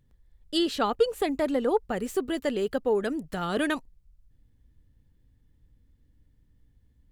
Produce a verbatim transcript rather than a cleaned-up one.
ఈ షాపింగ్ సెంటర్లలో పరిశుభ్రత లేకపోవడం దారుణం.